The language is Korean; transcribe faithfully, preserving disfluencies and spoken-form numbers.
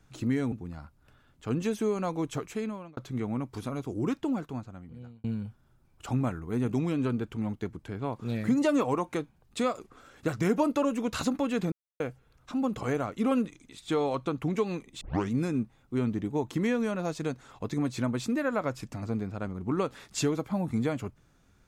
김혜영 뭐냐. 전재수 의원하고 최인호 의원 같은 경우는 부산에서 오랫동안 활동한 사람입니다. 음, 음. 정말로. 왜냐 노무현 전 대통령 때부터 해서 네. 굉장히 어렵게 제가 야 네 번 떨어지고 다섯 번째 됐는데 한 번 더 해라. 이런 저 어떤 동정 있는 의원들이고 김혜영 의원은 사실은 어떻게 보면 지난번 신데렐라 같이 당선된 사람이거든요. 물론 지역에서 평은 굉장히 좋.